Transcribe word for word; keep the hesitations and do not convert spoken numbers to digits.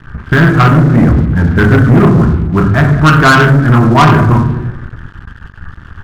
Says how you feel, and says it beautifully, with expert guidance and a wide approach.